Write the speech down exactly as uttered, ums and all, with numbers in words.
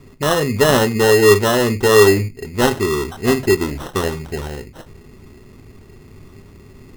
Non-gun were voluntary jumpers into these stone tags.